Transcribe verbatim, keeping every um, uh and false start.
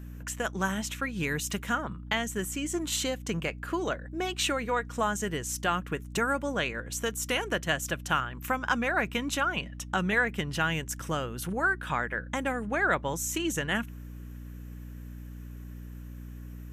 that last for years to come. As the seasons shift and get cooler, make sure your closet is stocked with durable layers that stand the test of time from American Giant. American Giant's clothes work harder and are wearable season after